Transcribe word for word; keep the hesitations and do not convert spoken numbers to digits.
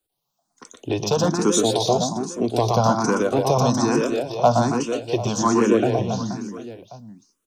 Les dialectes sonsants ont un caractère intermédiaire avec et des voyelles à nuit.